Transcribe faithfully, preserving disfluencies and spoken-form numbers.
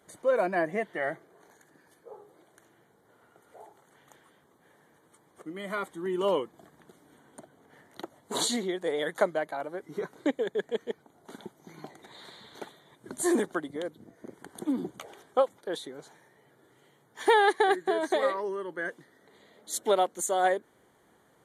split on that hit there. We may have to reload. Did you hear the air come back out of it? Yeah. They're pretty good. Oh, there she was. You did swirl a little bit. Split out the side.